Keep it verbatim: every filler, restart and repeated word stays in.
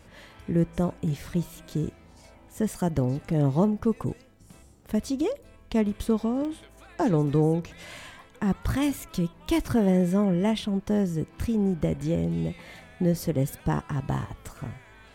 Le temps est frisqué. Ce sera donc un rhum coco. Fatigué? Calypso rose? Allons donc. À presque quatre-vingts ans, la chanteuse trinidadienne ne se laisse pas abattre.